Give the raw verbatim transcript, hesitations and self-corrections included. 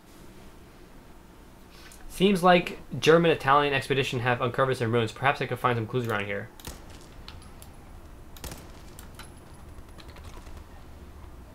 Seems like German-Italian expedition have uncovered some ruins. Perhaps I could find some clues around here.